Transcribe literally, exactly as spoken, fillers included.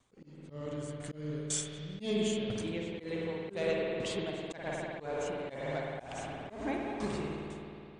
I jeżeli utrzyma się taka sytuacja jak wakacji, to fajnie będzie.